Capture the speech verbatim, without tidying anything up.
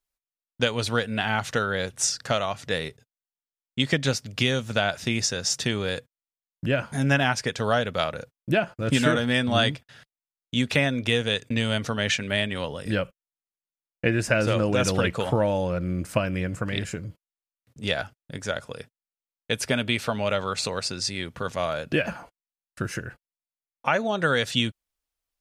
that was written after its cutoff date. You could just give that thesis to it. Yeah. And then ask it to write about it. Yeah, that's true. You know true. what I mean? Mm-hmm. Like, you can give it new information manually. Yep. It just has so no way to like cool. crawl and find the information. Yeah, exactly. It's going to be from whatever sources you provide. Yeah, for sure. I wonder if you